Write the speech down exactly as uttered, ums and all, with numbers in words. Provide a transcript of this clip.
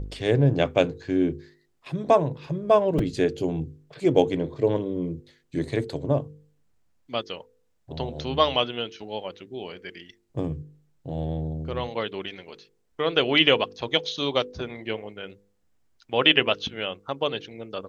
걔는 약간 그 한 방 한 방으로 이제 좀 크게 먹이는 그런 유의 캐릭터구나. 맞아. 보통 두 방 어, 맞으면 죽어가지고 애들이 응, 어, 그런 걸 노리는 거지. 그런데 오히려 막 저격수 같은 경우는 머리를 맞추면 한 번에 죽는다던가